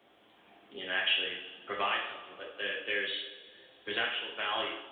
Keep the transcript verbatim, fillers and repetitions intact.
you know, actually provide something, but there, there's there's actual value